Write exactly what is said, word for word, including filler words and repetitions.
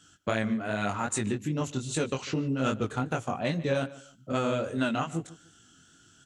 beim äh, H C Litvínov, das ist ja doch schon ein äh, bekannter Verein, der äh, in der Nachwuchs